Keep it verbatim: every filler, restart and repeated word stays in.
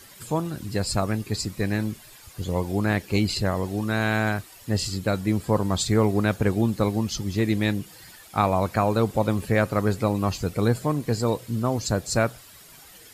telèfon, ja saben que si tenen pues, alguna queixa, alguna necessitat d'informació, alguna pregunta, algun suggeriment a l'alcalde, ho poden fer a través del nostre telèfon, que és el nou set set,